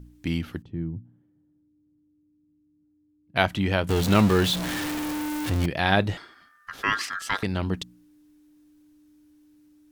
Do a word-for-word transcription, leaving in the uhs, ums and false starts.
B for two. After you have those numbers, then you add first and second number two.